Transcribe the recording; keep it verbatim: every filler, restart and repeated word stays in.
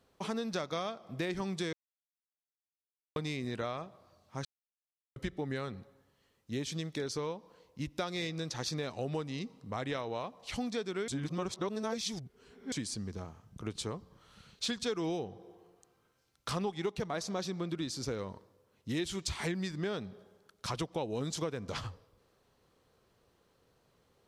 하는 자가 내 형제의 어머니이니라 하시. 얼핏 보면 예수님께서 이 땅에 있는 자신의 어머니 마리아와 형제들을 명하실 수 있습니다. 그렇죠? 실제로 간혹 이렇게 말씀하시는 분들이 있으세요. 예수 잘 믿으면 가족과 원수가 된다.